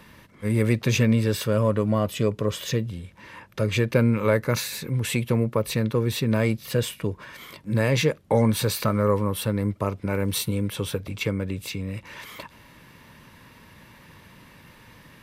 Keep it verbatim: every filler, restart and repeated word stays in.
je vytržený ze svého domácího prostředí. Takže ten lékař musí k tomu pacientovi si najít cestu. Ne, že on se stane rovnocenným partnerem s ním, co se týče medicíny,